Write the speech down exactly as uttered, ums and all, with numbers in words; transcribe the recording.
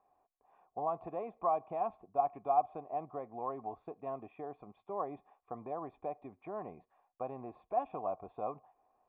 Well, on today's broadcast, Doctor Dobson and Greg Laurie will sit down to share some stories from their respective journeys. But in this special episode,